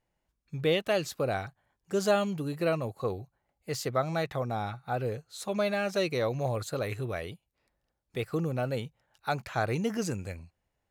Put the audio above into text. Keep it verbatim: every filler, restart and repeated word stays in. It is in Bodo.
बे टाइल्सफोरा गोजाम दुगैग्रा न'खौ एसेबां नायथावना आरो समायना जायगायाव महर सोलायहोबाय, बेखौ नुनानै आं थारैनो गोजोनदों।